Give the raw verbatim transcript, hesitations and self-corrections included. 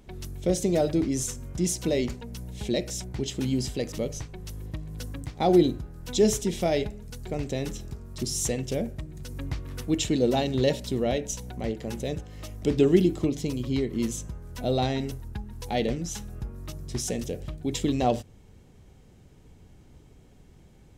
First thing I'll do is display flex, which will use flexbox. I will justify content to center, which will align left to right my content. But the really cool thing here is align items to center, which will now